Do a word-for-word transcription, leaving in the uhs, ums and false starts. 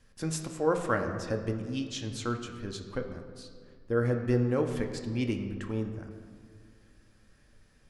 Since the four friends had been each in search of his equipments, there had been no fixed meeting between them.